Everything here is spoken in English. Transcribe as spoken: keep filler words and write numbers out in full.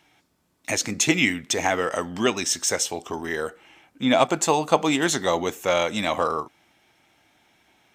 has continued to have a, a really successful career, you know, up until a couple years ago with, uh, you know, her